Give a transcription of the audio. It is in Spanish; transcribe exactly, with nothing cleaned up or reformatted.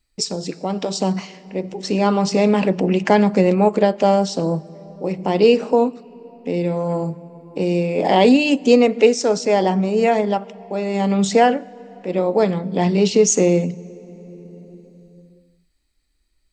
Eso, si cuántos, ha- repu- digamos, si hay más republicanos que demócratas o, o es parejo, pero eh, ahí tienen peso, o sea, las medidas él las puede anunciar, pero bueno, las leyes, eh,